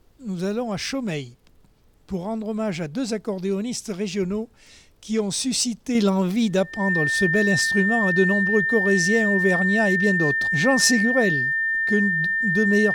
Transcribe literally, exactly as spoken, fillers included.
Nous allons à Chaumeil pour rendre hommage à deux accordéonistes régionaux qui ont suscité l'envie d'apprendre ce bel instrument à de nombreux Corréziens, Auvergnats et bien d'autres. Jean Ségurel, que de meilleurs